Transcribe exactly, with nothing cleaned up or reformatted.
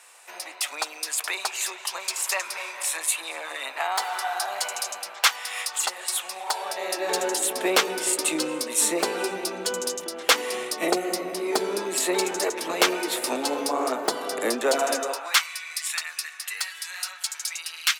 Between the spatial place that makes us here and I just wanted a space to be seen, and you saved that place for mine, and I